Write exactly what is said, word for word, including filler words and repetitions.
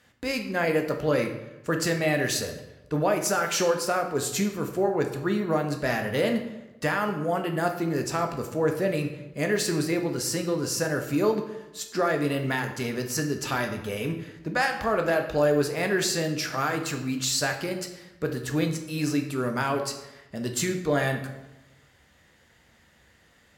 Big night at the plate for Tim Anderson. The White Sox shortstop was two for four with three runs batted in. Down one to nothing at the top of the fourth inning, Anderson was able to single to center field, driving in Matt Davidson to tie the game. The bad part of that play was Anderson tried to reach second, but the Twins easily threw him out, and the two bland